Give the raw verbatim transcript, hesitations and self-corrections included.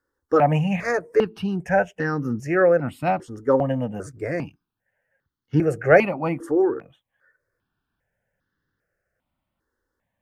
But, I mean, he had fifteen touchdowns and zero interceptions going into this game. He was great at Wake Forest.